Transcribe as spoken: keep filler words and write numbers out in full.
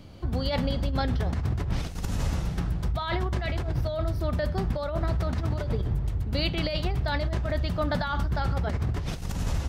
உயர் நீதிமன்றம். பாலிவுட் நடிகர் சோனு சூட்டுக்கு கொரோனா தொற்று உறுதி. வீட்டிலேயே தனிமைப்படுத்திக் கொண்டதாக தகவல்.